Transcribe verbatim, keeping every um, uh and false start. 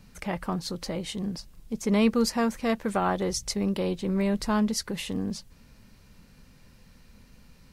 healthcare consultations. It enables healthcare providers to engage in real-time discussions